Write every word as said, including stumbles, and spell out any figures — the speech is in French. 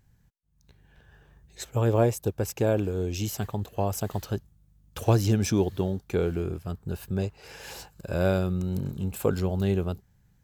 Explore Everest, Pascal, J cinquante-trois, cinquante-troisième jour, donc le vingt-neuf mai. Euh, une folle journée, le vingt